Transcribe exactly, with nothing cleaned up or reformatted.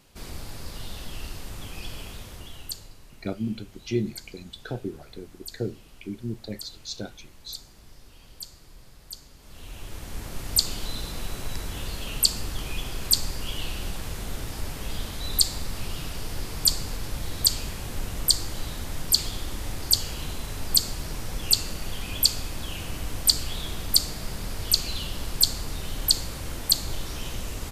The government of Virginia claims copyright over the code, including the text and statutes.